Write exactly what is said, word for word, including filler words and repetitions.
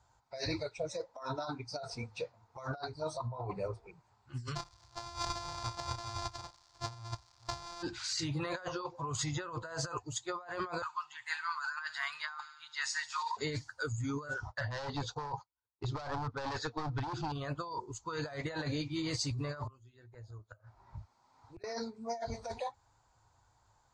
पहली कक्षा से पढ़ना लिखना सीख जाए, पढ़ना लिखना संभव हो जाए उसके। सीखने का जो प्रोसीजर होता है सर, उसके बारे में अगर कुछ डिटेल में बताना चाहेंगे आप, कि जैसे जो एक व्यूअर है जिसको इस बारे में पहले से कोई ब्रीफ नहीं है, तो उसको एक आइडिया लगे कि ये सीखने का प्रोसीजर कैसे होता है। में अभी तक क्या